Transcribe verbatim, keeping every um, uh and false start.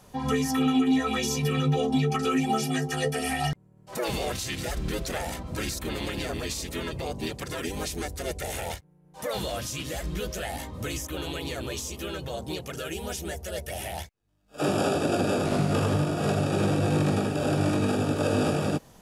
Briscoe não moria mais sítio na boca e eu perdori mas mete a terra. Provoci let Piotra, Briscoe não moria mais sítio na boca e eu perdori mas mete a terra. Provoci let Piotra, Briscoe não moria mais sítio na boca e eu perdori mas mete a terra.